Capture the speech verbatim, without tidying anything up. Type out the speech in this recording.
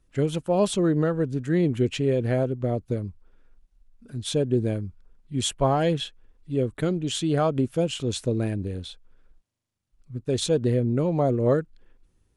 Joseph also remembered the dreams which he had had about them, and said to them, "You spies, you have come to see how defenseless the land is." But they said to him, "No, my lord,